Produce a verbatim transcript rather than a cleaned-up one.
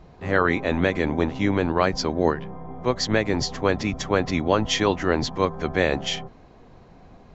Harry and Meghan win Human Rights Award. Books Meghan's twenty twenty-one children's book The Bench.